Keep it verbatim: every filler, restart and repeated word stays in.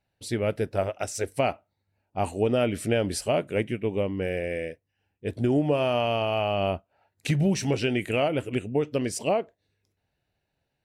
סיבת את האספה האחרונה לפני המשחק, ראיתי אותו גם uh, את נאום הכיבוש מה שנקרא, לכבוש את המשחק,